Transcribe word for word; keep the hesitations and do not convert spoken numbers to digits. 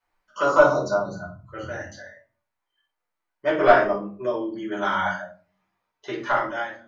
ค่อยๆหายใจครับค่อยๆหายใจไม่เป็นไรเราเรามีเวลาครับเทคไทม์ได้ครับ